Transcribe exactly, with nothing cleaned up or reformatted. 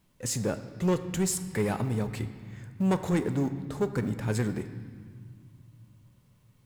ꯑꯁꯤꯗ ꯄ꯭ꯂꯣꯠ ꯇ꯭ꯋꯤꯁ ꯀꯌꯥ ꯑꯃ ꯌꯥꯎꯈꯤ, ꯃꯈꯣꯏ ꯑꯗꯨ ꯊꯣꯛꯀꯅꯤ ꯊꯥꯖꯔꯨꯗꯦ꯫